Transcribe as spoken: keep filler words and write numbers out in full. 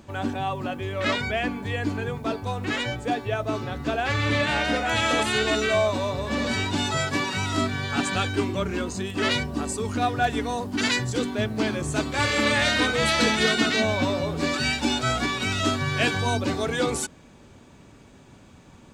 Una jaula de oro pendiente de un balcón se hallaba una calaña llorando su dolor. Hasta que un gorrioncillo a su jaula llegó. Si usted puede sacarme, con usted yo me voy. El pobre gorrioncillo